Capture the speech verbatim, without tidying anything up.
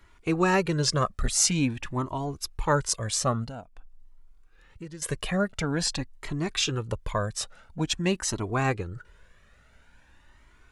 A wagon is not perceived when all its parts are summed up. It is the characteristic connection of the parts which makes it a wagon.